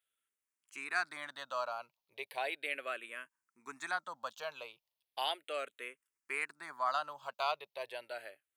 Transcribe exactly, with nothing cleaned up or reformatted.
ਚੀਰਾ ਦੇਣ ਦੇ ਦੌਰਾਨ ਦਿਖਾਈ ਦੇਣ ਵਾਲੀਆਂ ਗੁੰਝਲਾਂ ਤੋਂ ਬਚਣ ਲਈ ਆਮ ਤੌਰ 'ਤੇ ਪੇਟ ਦੇ ਵਾਲਾਂ ਨੂੰ ਹਟਾ ਦਿੱਤਾ ਜਾਂਦਾ ਹੈ।